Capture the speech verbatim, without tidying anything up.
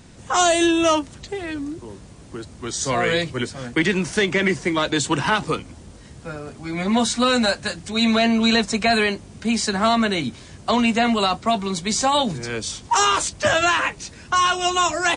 I loved him. Well, we're, we're sorry. Sorry. We're, sorry. We didn't think anything like this would happen. But we, we must learn that, that we, when we live together in peace and harmony, only then will our problems be solved. Yes. After that, I will not rest.